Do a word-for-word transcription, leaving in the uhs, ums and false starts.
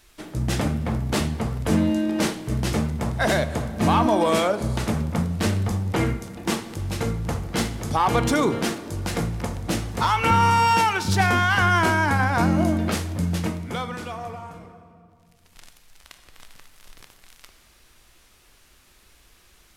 Mama was. Papa too. I'm not a child. Loving it all out.